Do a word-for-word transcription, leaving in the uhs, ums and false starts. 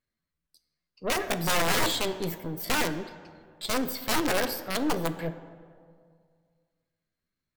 Where observation is concerned, change fingers only the